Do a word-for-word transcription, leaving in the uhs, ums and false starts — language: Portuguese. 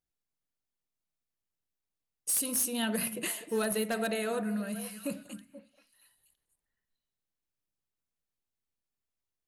Sim, sim, agora que- o azeite agora é ouro, não é?